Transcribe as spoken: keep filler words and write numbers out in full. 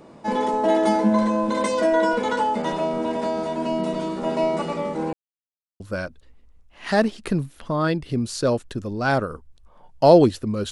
That had he confined himself to the latter, always the most